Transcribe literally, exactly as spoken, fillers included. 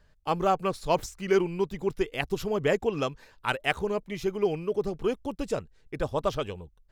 আমরা আপনার সফট স্কিলের উন্নতি করতে এত সময় ব্যয় করলাম, আর এখন আপনি সেগুলো অন্য কোথাও প্রয়োগ করতে চান? এটা হতাশাজনক।